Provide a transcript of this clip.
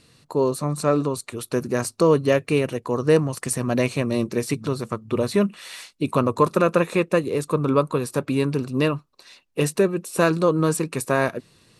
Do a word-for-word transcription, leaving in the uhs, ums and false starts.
Son saldos que usted gastó, ya que recordemos que se manejan entre ciclos de facturación y cuando corta la tarjeta ya es cuando el banco le está pidiendo el dinero. Este saldo no es el que está